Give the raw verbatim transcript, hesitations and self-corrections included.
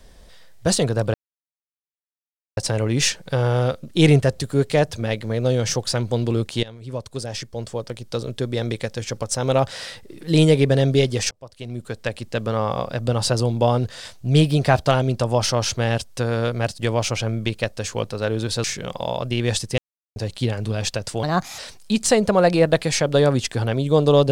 Beszéljünk a Debrecenről is. Érintettük őket, meg, meg nagyon sok szempontból ők ilyen hivatkozási pont voltak itt az többi en bé kettes csapat számára. Lényegében en bé egyes csapatként működtek itt ebben a, ebben a szezonban. Még inkább talán, mint a Vasas, mert, mert ugye a Vasas en bé kettes volt az előző szezon, a dé vé es té egy kirándulást tett volna. Itt szerintem a legérdekesebb, de javíts ki, ha nem így gondolod,